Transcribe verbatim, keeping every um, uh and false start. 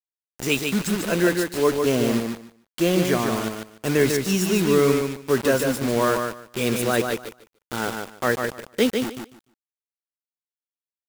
is a huge underexplored game, game genre, and there's easily room for dozens more games like uh, Arthur. Thank you.